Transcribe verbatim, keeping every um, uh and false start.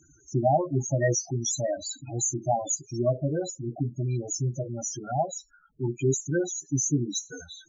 festival ofereix concerts, recitals i òperes de companyies internacionals, orquestres i solistes.